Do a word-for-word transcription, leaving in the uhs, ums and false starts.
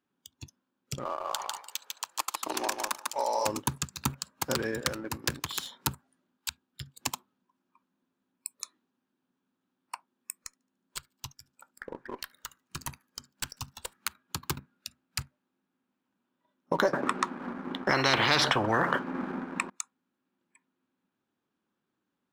uh, sum of all array elements. Total. Okay, and that has to work.